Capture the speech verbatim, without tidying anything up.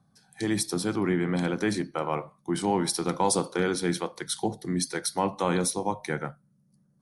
Helistas eduriivimehele teisipäeval, kui soovis teda kaasata eelseisvateks kohtumisteks Malta ja Slovakkiaga.